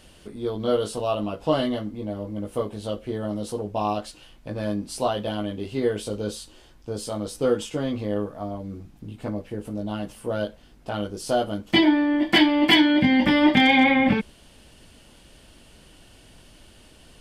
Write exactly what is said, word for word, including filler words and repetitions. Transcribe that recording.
You'll notice a lot of my playing, I'm, you know, I'm going to focus up here on this little box and then slide down into here. So this, this on this third string here, um, you come up here from the ninth fret down to the seventh.